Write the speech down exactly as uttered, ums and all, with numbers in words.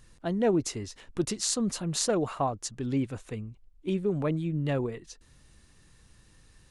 I know it is, but it's sometimes so hard to believe a thing, even when you know it.